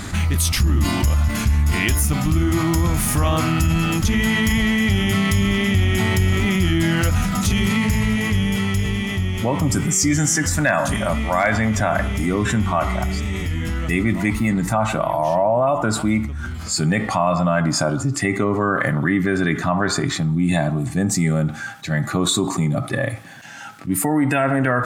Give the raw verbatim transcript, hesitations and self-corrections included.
It's true, it's the Blue Frontier. Welcome to the season six finale of Rising Tide, the Ocean Podcast. David, Vicky, and Natasha are all out this week, so Nick Paz and I decided to take over and revisit a conversation we had with Vince Ewan during Coastal Cleanup Day. But before we dive into our